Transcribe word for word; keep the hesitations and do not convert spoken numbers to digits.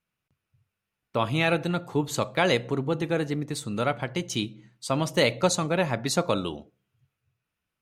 ତହିଁ ଆରଦିନ ଖୁବ୍ ସକାଳେ ପୂର୍ବ ଦିଗରେ ଯେମିତି ସୁନ୍ଦର ଫାଟିଛି, ସମସ୍ତେ ଏକ ସଙ୍ଗରେ ହାବିସ କଲୁଁ ।